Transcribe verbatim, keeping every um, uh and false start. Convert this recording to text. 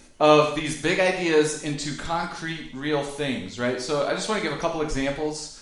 of these big ideas into concrete, real things, right? So I just want to give a couple examples